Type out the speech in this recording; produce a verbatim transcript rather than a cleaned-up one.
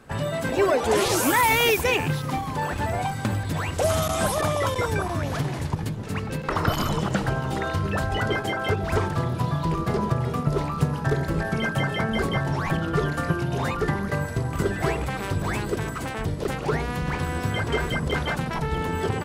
You are doing amazing!